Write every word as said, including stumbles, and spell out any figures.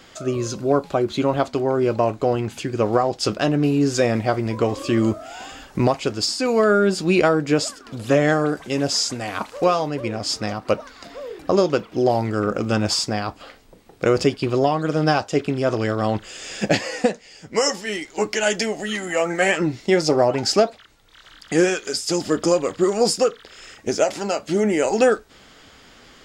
these warp pipes, you don't have to worry about going through the routes of enemies and having to go through much of the sewers. We are just there in a snap. Well, maybe not a snap, but a little bit longer than a snap. But it would take even longer than that, taking the other way around. Murphy, what can I do for you, young man? Here's the routing slip. Yeah, a Silver Club approval slip? Is that from that puny elder?